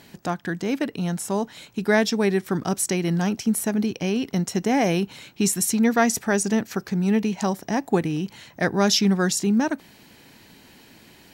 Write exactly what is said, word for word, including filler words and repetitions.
Doctor David Ansel. He graduated from Upstate in nineteen seventy-eight, and today he's the Senior Vice President for Community Health Equity at Rush University Medical.